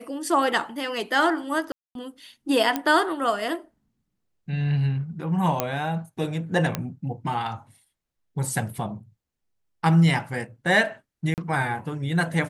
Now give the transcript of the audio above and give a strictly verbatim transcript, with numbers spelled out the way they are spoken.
cũng sôi động theo ngày Tết luôn á, tôi muốn về ăn Tết luôn rồi á. Ừ, đúng rồi á, tôi nghĩ đây là một mà một sản phẩm âm nhạc về Tết, nhưng mà tôi nghĩ là theo